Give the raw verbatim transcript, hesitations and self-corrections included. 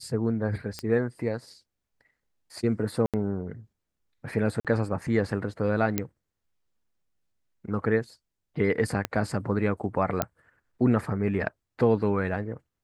segundas residencias, siempre son, al final son casas vacías el resto del año, ¿no crees? Que esa casa podría ocuparla una familia todo el año.